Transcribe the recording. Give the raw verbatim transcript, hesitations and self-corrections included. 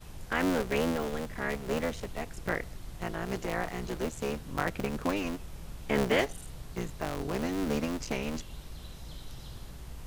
I'm Lorraine Nolan Card, Leadership Expert. And I'm Adara Angelucci, Marketing Queen. And this is the Women Leading Change